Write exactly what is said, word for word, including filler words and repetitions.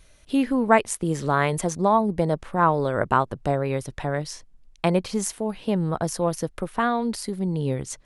He who writes these lines has long been a prowler about the barriers of Paris, and it is for him a source of profound souvenirs